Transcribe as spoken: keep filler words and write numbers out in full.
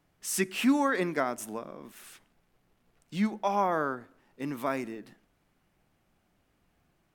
secure in God's love, you are invited.